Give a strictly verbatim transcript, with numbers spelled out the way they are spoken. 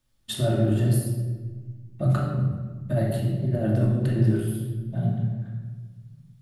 işler göreceğiz. Bakalım. Belki ileride umut ediyoruz. Yani